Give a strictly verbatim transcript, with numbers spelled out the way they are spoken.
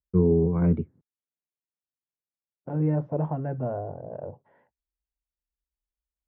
عالي. هي الصراحة لعبة